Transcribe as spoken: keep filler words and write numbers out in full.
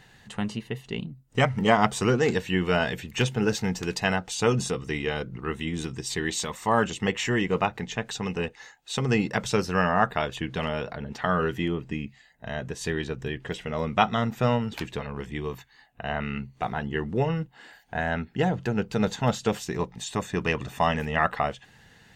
twenty fifteen. Yeah, yeah, absolutely. If you've uh, if you've just been listening to the ten episodes of the uh, reviews of the series so far, just make sure you go back and check some of the some of the episodes that are in our archives. We've done a, an entire review of the uh, the series of the Christopher Nolan Batman films. We've done a review of um, Batman Year One. Um, yeah, we've done a done a ton of stuff that you'll, stuff you'll be able to find in the archives.